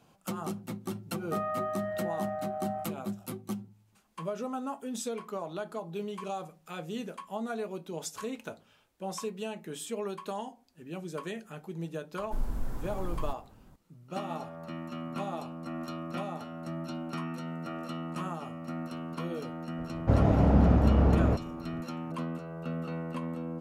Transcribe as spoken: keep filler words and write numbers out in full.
un, deux, trois, quatre. On va jouer maintenant une seule corde, la corde demi-grave à vide en aller-retour strict. Pensez bien que sur le temps, eh bien vous avez un coup de médiator vers le bas. Bas, bas, bas. un, deux, trois, quatre.